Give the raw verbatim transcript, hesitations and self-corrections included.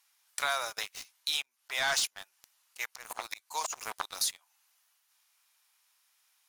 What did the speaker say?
entrada de impeachment que perjudicó su reputación.